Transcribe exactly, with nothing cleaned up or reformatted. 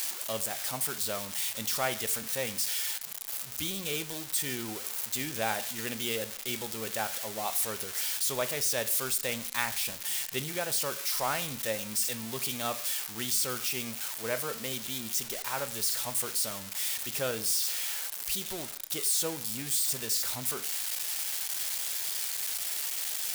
of that comfort zone and try different things. Being able to do that, you're going to be able to adapt a lot further. So like I said, first thing, action. Then you got to start trying things and looking up, researching, whatever it may be to get out of this comfort zone, because people get so used to this comfort